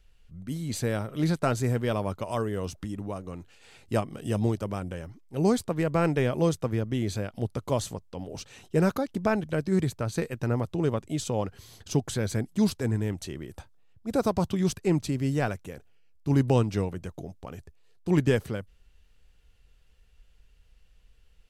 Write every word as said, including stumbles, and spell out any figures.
biisejä. Lisätään siihen vielä vaikka R E O Speedwagon ja, ja muita bändejä. Loistavia bändejä, loistavia biisejä, mutta kasvottomuus. Ja nämä kaikki bändit näitä yhdistää se, että nämä tulivat isoon sukseeseen just ennen M T V:tä. Mitä tapahtui just M T V:n jälkeen? Tuli Bon Jovit ja kumppanit. Tuli Def Leppard.